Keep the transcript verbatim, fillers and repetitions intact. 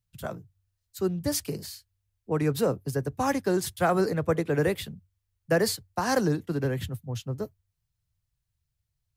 to travel. So in this case, what you observe is that the particles travel in a particular direction that is parallel to the direction of motion of the